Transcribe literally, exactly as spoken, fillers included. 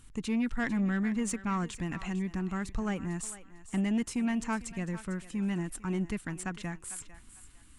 The junior partner murmured his acknowledgement of Henry Dunbar's politeness, and then the two men talked together for a few minutes on indifferent subjects.